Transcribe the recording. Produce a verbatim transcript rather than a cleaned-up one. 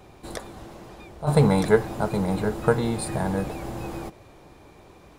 Nothing major, nothing major, pretty standard.